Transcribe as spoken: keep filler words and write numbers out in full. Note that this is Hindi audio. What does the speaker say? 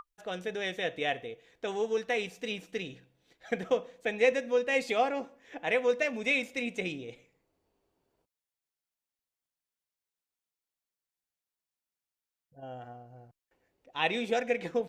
कौन से दो ऐसे हथियार थे, तो वो बोलता है स्त्री स्त्री। तो संजय दत्त बोलता है श्योर हो? अरे बोलता है मुझे स्त्री चाहिए। हाँ हाँ हाँ, आर यू श्योर करके वो